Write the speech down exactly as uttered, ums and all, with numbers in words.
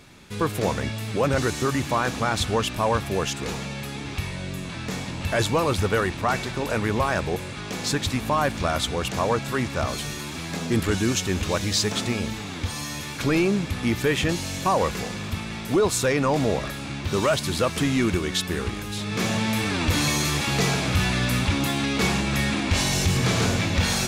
performing one hundred thirty-five class horsepower four-stroke, as well as the very practical and reliable sixty-five class horsepower three thousand, introduced in twenty sixteen. Clean, efficient, powerful. We'll say no more. The rest is up to you to experience.